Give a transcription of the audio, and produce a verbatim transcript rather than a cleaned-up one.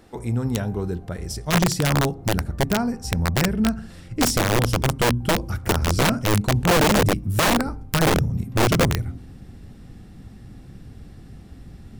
in ogni angolo del paese. Oggi siamo nella capitale, siamo a Berna e siamo soprattutto a casa e in compagnia di Vera Paglioni. Buongiorno Vera.